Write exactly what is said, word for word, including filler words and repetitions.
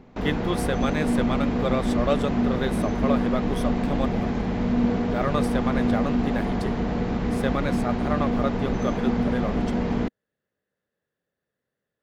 କିନ୍ତୁ ସେମାନେ ସେମାନଙ୍କର ଷଡ଼ଯନ୍ତ୍ରରେ ସଫଳ ହେବାକୁ ସକ୍ଷମ ନୁହନ୍ତି, କାରଣ ସେମାନେ ଜାଣନ୍ତି ନାହିଁ ଯେ ସେମାନେ ସାଧାରଣ ଭାରତୀୟଙ୍କ ବିରୁଦ୍ଧରେ ଲଢ଼ୁଛନ୍ତି ।